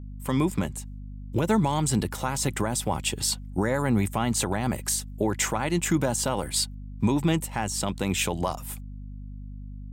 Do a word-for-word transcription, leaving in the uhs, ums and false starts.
from movement. Whether mom's into classic dress watches, rare and refined ceramics, or tried and true bestsellers, Movement has something she'll love.